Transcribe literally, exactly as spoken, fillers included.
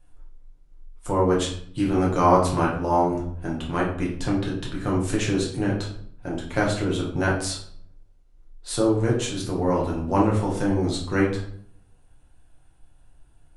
for which even the gods might long, and might be tempted to become fishers in it, and casters of nets. So rich is the world in wonderful things great